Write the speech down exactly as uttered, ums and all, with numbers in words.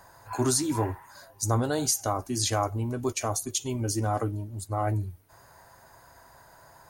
Kurzívou znamenají státy s žádným nebo částečným mezinárodním uznáním.